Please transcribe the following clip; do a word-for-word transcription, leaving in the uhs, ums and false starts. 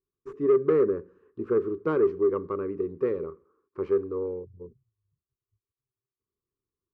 Gestire bene, li fai fruttare, ci puoi campare una vita intera facendo